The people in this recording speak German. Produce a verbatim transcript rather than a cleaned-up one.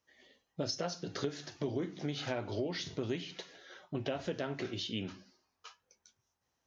Was das betrifft, beruhigt mich Herr Groschs Bericht, und dafür danke ich ihm.